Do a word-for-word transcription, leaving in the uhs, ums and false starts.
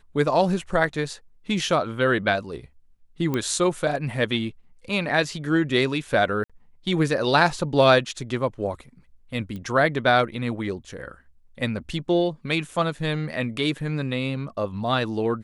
With all his practice, he shot very badly. He was so fat and heavy, and as he grew daily fatter, he was at last obliged to give up walking and be dragged about in a wheelchair, and the people made fun of him and gave him the name of My Lord